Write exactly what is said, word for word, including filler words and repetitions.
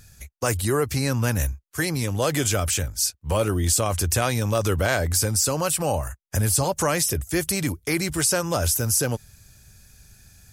Like European linen, premium luggage options, buttery soft Italian leather bags, and so much more. And it's all priced at fifty to eighty percent less than similar.